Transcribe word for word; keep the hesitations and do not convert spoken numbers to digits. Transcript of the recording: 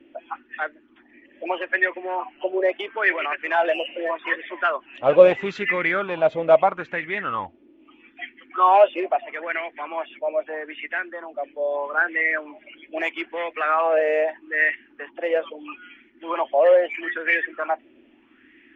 hemos defendido como, como un equipo y bueno, al final hemos podido conseguir el resultado. ¿Algo de físico, Oriol, en la segunda parte? ¿Estáis bien o no? No, sí, pasa que bueno, vamos, vamos de visitante en un campo grande, un, un equipo plagado de, de, de estrellas, un, muy buenos jugadores, muchos de ellos internacionales.